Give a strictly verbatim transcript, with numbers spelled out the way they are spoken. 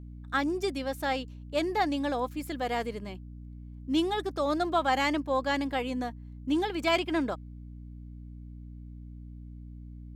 അഞ്ച് ദിവസായി എന്താ നിങ്ങൾ ഓഫീസിൽ വരാതിരുന്നേ? നിങ്ങൾക്ക് തോന്നുമ്പോ വരാനും പോകാനും കഴിയുന്ന് നിങ്ങൾ വിചാരിക്കണുണ്ടോ?